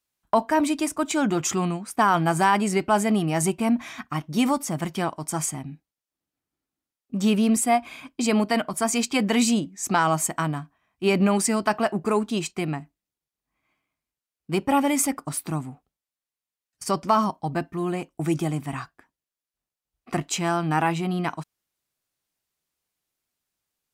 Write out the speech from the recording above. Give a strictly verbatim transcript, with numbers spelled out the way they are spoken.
Okamžitě skočil do člunu, stál na zádi s vyplazeným jazykem a divoce vrtěl ocasem. Divím se, že mu ten ocas ještě drží, smála se Anna. Jednou si ho takhle ukroutíš, Time. Vypravili se k ostrovu. Sotva ho obepluli, uviděli vrak. Trčel naražený na